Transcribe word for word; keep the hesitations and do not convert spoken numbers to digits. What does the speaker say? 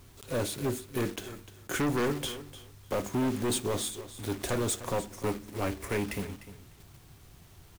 as if it quivered, but really this was the telescope vibrating.